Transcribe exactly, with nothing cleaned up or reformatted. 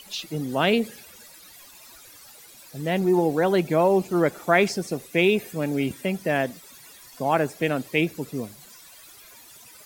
in life. And then we will really go through a crisis of faith when we think that God has been unfaithful to us.